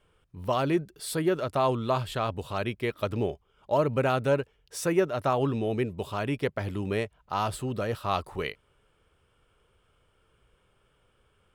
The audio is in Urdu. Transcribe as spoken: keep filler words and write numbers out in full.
والد سید عطاء اللہ شاہ بخاری کے قدموں اور برادر سید عطاء المومن بخاری کے پہلو میں آسودۂ خاک ہوئے۔